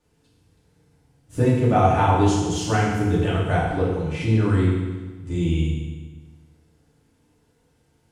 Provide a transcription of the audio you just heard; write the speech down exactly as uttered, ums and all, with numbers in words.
Think about how this will strengthen the Democrat political machinery, the